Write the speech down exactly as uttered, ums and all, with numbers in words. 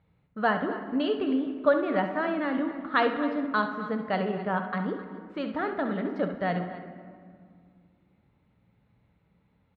వారు నీటిని కొన్ని రసాయనాలు హైడ్రోజన్ ఆక్సిజన్ కలయిక అని సిద్ధాంతములను చెబుతారు.